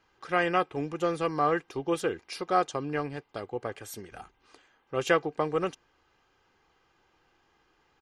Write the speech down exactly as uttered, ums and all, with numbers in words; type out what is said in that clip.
우크라이나 동부전선 마을 두 곳을 추가 점령했다고 밝혔습니다. 러시아 국방부는